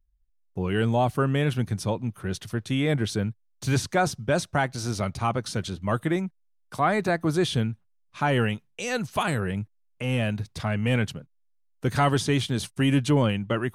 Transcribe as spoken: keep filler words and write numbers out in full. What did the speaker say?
lawyer and law firm management consultant Christopher T. Anderson, to discuss best practices on topics such as marketing, client acquisition, hiring and firing, and time management. The conversation is free to join, but requires